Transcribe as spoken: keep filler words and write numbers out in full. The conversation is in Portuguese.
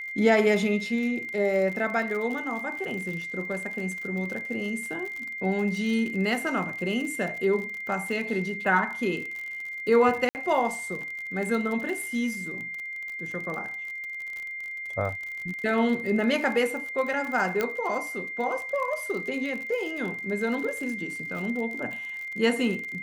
E aí a gente é, trabalhou uma nova crença, a gente trocou essa crença por uma outra crença, onde nessa nova crença eu passei a acreditar que eu até posso, mas eu não preciso do chocolate. Tá. Então, na minha cabeça ficou gravado, eu posso, posso, posso, tem dinheiro? Tenho, mas eu não preciso disso, então eu não vou comprar. E assim,